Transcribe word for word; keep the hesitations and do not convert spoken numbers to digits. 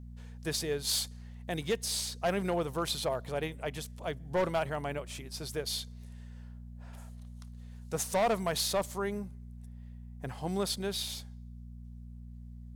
this is. And he gets, I don't even know where the verses are because I didn't, I just, I wrote them out here on my note sheet. It says this: the thought of my suffering and homelessness